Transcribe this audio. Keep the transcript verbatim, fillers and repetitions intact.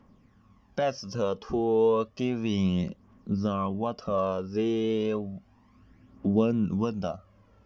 best to giving the water they want.